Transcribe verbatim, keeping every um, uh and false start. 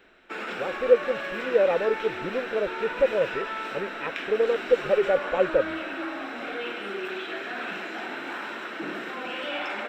রাসেল একজন সিনিয়র আমার উপর জুলুম করার চেষ্টা করাতে আমি আক্রমণাত্মকভাবে তার পাল্টা দিই।